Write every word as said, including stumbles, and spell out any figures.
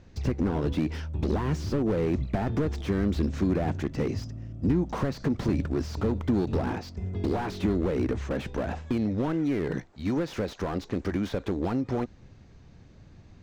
Technology blasts away bad breath germs and food aftertaste. New Crest Complete with Scope Dual Blast. Blast your way to fresh breath. In one year, U S restaurants can produce up to one point